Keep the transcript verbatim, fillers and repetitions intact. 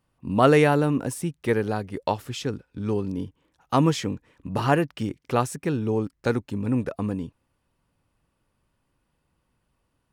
ꯃꯂꯌꯥꯂꯝ ꯑꯁꯤ ꯀꯦꯔꯂꯥꯒꯤ ꯑꯣꯐꯤꯁꯤꯌꯦꯜ ꯂꯣꯜꯅꯤ ꯑꯃꯁꯨꯡ ꯚꯥꯔꯠꯀꯤ ꯀ꯭ꯂꯥꯁꯤꯀꯦꯜ ꯂꯣꯜ ꯇꯔꯨꯛꯀꯤ ꯃꯅꯨꯡꯗ ꯑꯃꯅꯤ꯫